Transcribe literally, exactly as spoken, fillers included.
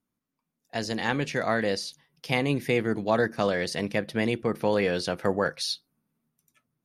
As an amateur artist, Canning favored watercolors and kept many portfolios of her works.